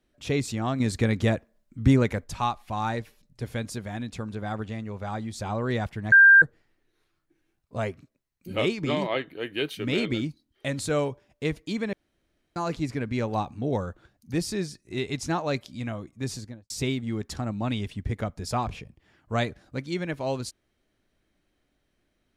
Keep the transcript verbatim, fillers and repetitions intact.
Chase Young is going to get be like a top five defensive end in terms of average annual value salary after next year? Like, maybe. No, I, I get you. Maybe. Man. And so, if even if it's not like he's going to be a lot more, this is, it's not like, you know, this is going to save you a ton of money if you pick up this option, right? Like, even if all of a sudden